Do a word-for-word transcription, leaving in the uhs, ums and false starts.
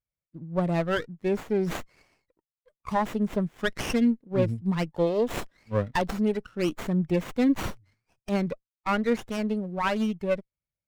whatever, this is causing some friction with mm-hmm. my goals. Right. I just need to create some distance and understanding why you did